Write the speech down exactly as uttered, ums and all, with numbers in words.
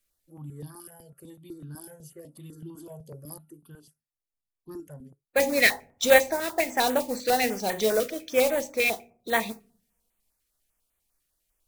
seguridad, qué es vigilancia, qué es luces automáticas. Cuéntame. Pues mira, yo estaba pensando justo en eso, o sea, yo lo que quiero es que la gente